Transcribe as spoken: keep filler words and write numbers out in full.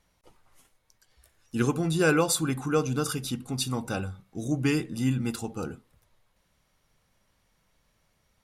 Il rebondit alors sous les couleurs d'une autre équipe continentale, Roubaix Lille Métropole.